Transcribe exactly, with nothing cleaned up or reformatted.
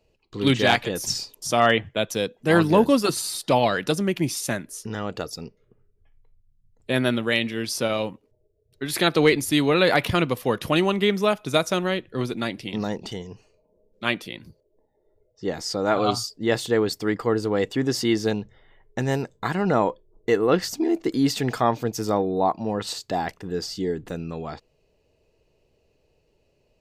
Blue, Blue Jackets. Jackets. Sorry, that's it. Their All logo's good. a star. It doesn't make any sense. No, it doesn't. And then the Rangers. So we're just gonna have to wait and see. What did I? I counted before. twenty-one games left. Does that sound right, or was it nineteen? nineteen. nineteen. Yeah. So that uh, was yesterday. Was three quarters away through the season, and then I don't know. It looks to me like the Eastern Conference is a lot more stacked this year than the West.